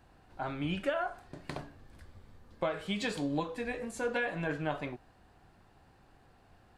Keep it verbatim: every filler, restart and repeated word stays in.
Amiga? But he just looked at it and said that, and there's nothing.